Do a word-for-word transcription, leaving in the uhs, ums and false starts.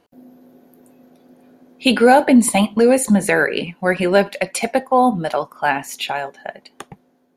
He grew up in Saint Louis, Missouri, where he lived a typical middle-class childhood.